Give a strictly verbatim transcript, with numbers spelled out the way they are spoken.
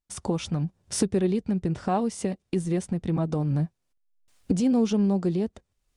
роскошном, суперэлитном пентхаусе известной примадонны. Дина уже много лет